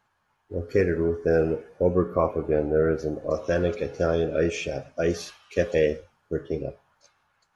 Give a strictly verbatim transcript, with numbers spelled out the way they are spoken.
Located within Oberkaufungen there is an authentic Italian ice shop, Eis Cafe Cortina.